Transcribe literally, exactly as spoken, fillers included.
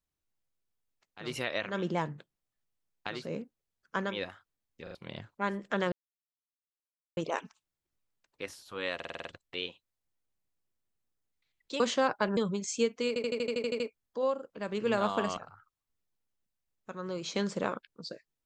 Alicia no. Hermi. Ana Milán. Alicia. No sé. Ana. Mira. Dios mío. An- Ana Milán. Qué suerte. Goya al dos mil siete por la película Bajo la No. llave. Fernando Guillén será, no sé.